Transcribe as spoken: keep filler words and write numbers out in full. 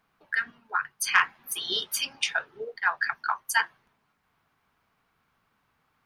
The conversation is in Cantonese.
毛巾或刷子清除污垢及角質